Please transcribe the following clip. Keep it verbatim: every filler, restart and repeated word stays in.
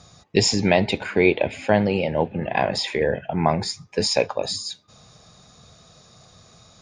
This is meant to create a friendly and open atmosphere amongst the cyclists.